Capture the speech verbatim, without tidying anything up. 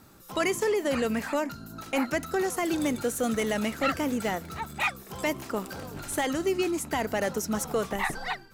Por eso le doy lo mejor. En Petco los alimentos son de la mejor calidad. Petco, salud y bienestar para tus mascotas.